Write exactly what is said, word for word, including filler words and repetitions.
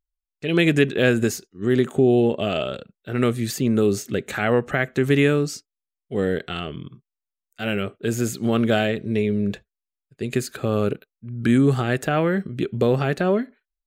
Kenny Omega did uh, this really cool, uh, I don't know if you've seen those like chiropractor videos where, um, I don't know, there's this one guy named, I think it's called Bo Hightower, Bo Hightower.